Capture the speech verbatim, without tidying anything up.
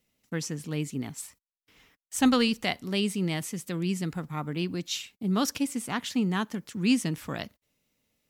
versus laziness. Some believe that laziness is the reason for poverty, which in most cases is actually not the reason for it.